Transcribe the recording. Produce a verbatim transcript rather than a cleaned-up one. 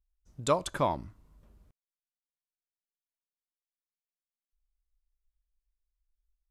dot com.